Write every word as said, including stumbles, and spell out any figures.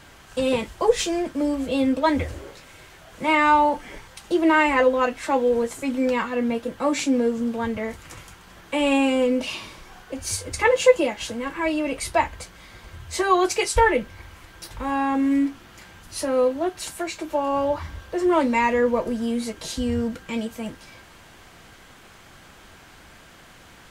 and Ocean move in Blender. Now, even I had a lot of trouble with figuring out how to make an Ocean move in Blender, and it's it's kind of tricky actually, not how you would expect. So let's get started. Um, so let's first of all, doesn't really matter what we use, a cube, anything.